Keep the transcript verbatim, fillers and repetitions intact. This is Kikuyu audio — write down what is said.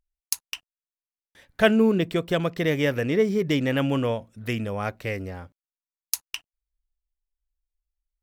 KANU nĩkĩo kĩama kĩrĩa gĩathanire ihinda inene mũno thĩinĩ wa Kenya.